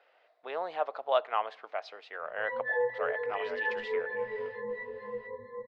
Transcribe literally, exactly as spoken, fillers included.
We only have a couple economics professors here, or a couple, sorry, economics teachers here.